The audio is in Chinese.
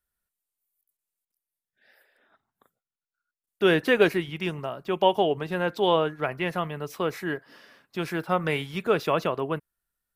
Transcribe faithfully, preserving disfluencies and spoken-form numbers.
对，这个是一定的，就包括我们现在做软件上面的测试，就是它每一个小小的问